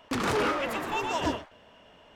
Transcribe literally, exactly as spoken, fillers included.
It's a fumble!